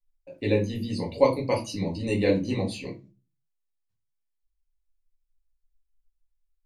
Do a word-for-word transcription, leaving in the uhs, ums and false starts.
et la divise en trois compartiments d'inégale dimension.